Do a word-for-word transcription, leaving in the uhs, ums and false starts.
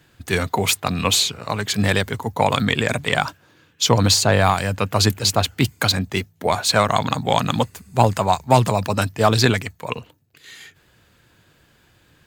työn kustannus, oliko se neljä pilkku kolme miljardia Suomessa ja, ja tota, sitten se taisi pikkasen tippua seuraavana vuonna, mutta valtava, valtava potentiaali silläkin puolella.